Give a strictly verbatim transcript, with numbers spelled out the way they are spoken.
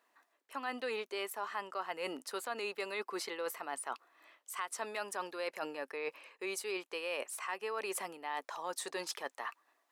평안도 일대에서 항거하는 조선 의병을 구실로 삼아서 사천 명 정도의 병력을 의주 일대에 사 개월 이상이나 더 주둔시켰다.